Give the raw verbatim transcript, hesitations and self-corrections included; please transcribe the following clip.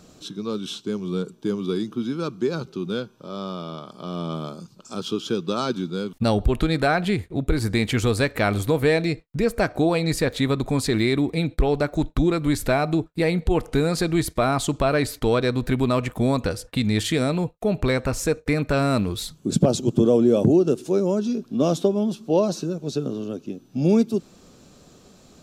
Isso que nós temos, né, temos aí, inclusive, aberto, né, a, a, a sociedade. Né. Na oportunidade, o presidente José Carlos Novelli destacou a iniciativa do conselheiro em prol da cultura do Estado e a importância do espaço para a história do Tribunal de Contas, que neste ano completa setenta anos. O Espaço Cultural Leo Arruda foi onde nós tomamos posse, né, conselheiro Joaquim? Muito